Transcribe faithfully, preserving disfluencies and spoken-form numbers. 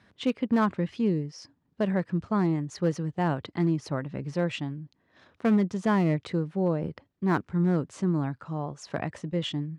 She could not refuse, but her compliance was without any sort of exertion, from a desire to avoid, not promote similar calls for exhibition.